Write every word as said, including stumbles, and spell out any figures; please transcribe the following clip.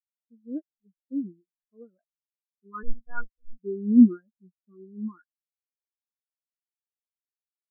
His lips were thin, colourless. The lines about them being numerous and strongly marked.